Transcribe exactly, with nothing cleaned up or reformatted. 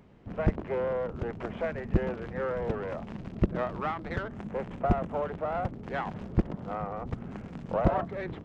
think uh, the percentage is in your area? Uh, around here? fifty-five forty-five? Yeah. Uh-huh. Well, it's